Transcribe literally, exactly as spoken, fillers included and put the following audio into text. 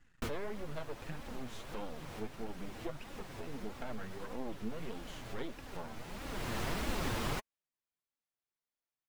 Or you have a capital stone, which will be just the thing to hammer your old nails straight from.